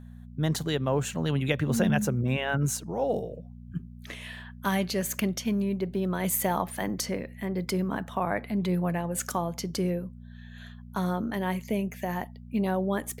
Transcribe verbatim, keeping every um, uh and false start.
mentally, emotionally, when you get people saying that's a man's role? I just continued to be myself and to and to do my part and do what I was called to do. Um, and I think that, you know, once